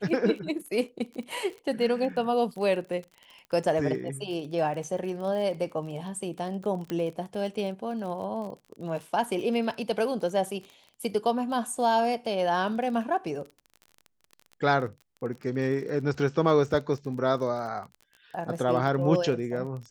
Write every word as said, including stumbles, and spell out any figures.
Sí, yo tiene un estómago fuerte. Cónchale, pero es que Sí, sí, llevar ese ritmo de de comidas así tan completas todo el tiempo no no es fácil. Y me ima y te pregunto, o sea, si si tú comes más suave, ¿te da hambre más rápido? claro, porque mi- eh, nuestro estómago está acostumbrado a, A a recibir trabajar todo mucho, eso. digamos.